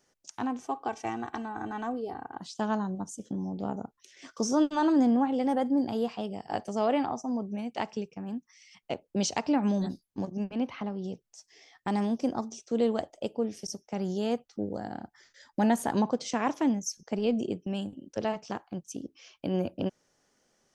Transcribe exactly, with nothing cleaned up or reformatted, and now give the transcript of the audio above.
انا بفكر فعلا، انا انا ناويه اشتغل على نفسي في الموضوع ده، خصوصا ان انا من النوع اللي انا بدمن اي حاجه. تصوري انا اصلا مدمنه اكل كمان، مش اكل عموما، مدمنه حلويات. انا ممكن افضل طول الوقت اكل في سكريات و... وانا س... ما كنتش عارفه ان السكريات دي ادمان. طلعت لا، انتي ان